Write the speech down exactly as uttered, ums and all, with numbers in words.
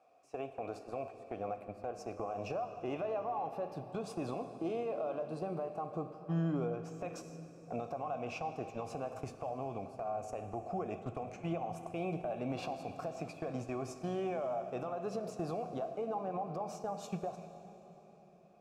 séries qui ont deux saisons, puisqu'il n'y en a qu'une seule, c'est Go Ranger. Et il va y avoir en fait deux saisons, et euh, la deuxième va être un peu plus euh, sexe. Notamment la méchante est une ancienne actrice porno, donc ça, ça aide beaucoup, elle est toute en cuir, en string, les méchants sont très sexualisés aussi. Et dans la deuxième saison, il y a énormément d'anciens super